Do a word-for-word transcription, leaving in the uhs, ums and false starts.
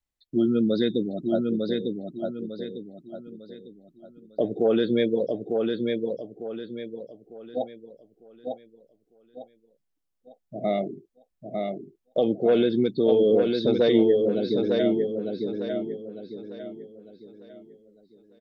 School में मजे तो बहुत स्कूल में आते मजे थे तो बहुत स्कूल में आते मजे थे तो बहुत स्कूल में आते मजे थे तो बहुत आते थे। अब कॉलेज में वो अब कॉलेज में वो अब कॉलेज में वो अब कॉलेज में वो अब कॉलेज में वो अब कॉलेज में वो हाँ, हाँ। अब कॉलेज में तो अब कॉलेज में सजा तो ही है बना के सजा देना ही है बना के सजा देना ही है बना के देना